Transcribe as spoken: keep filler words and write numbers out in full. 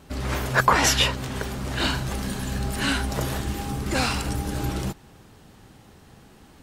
A question.